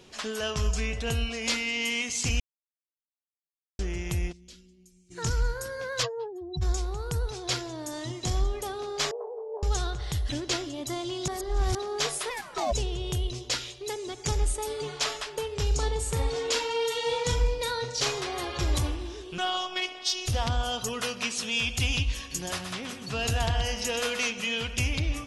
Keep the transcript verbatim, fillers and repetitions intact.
love ಬೀಟಲ್ಲಿ ಹೃದಯದಲ್ಲಿ ನನ್ನ ಕನಸಲ್ಲಿ ಬೆಣ್ಣೆ ಮನಸ್ಸಲ್ಲಿ ನಾವು ಮೆಚ್ಚಿದ ಹುಡುಗಿ ಸ್ವೀಟಿ ನನ್ನಿಬ್ಬರ ಜೋಡಿ ಬ್ಯೂಟಿ